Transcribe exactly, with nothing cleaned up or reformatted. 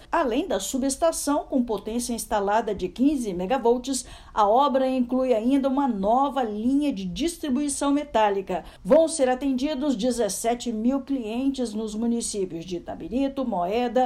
Além da subestação, com potência instalada de quinze megavolts, a obra inclui ainda uma nova linha de distribuição metálica. Vão ser atendidos dezessete mil clientes nos municípios de Itabirito, Moeda,